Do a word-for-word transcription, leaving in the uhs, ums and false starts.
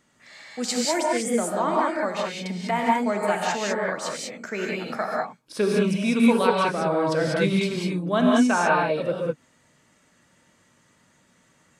which forces the longer portion to bend towards that shorter portion, creating a curl. So these beautiful locks of flowers are due to one side of a